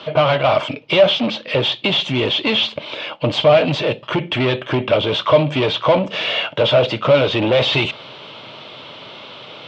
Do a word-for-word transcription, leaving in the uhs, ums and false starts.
Paragraphen. Erstens, es ist, wie es ist. Und zweitens, et kütt wie et kütt, also es kommt, wie es kommt. Das heißt, die Kölner sind lässig.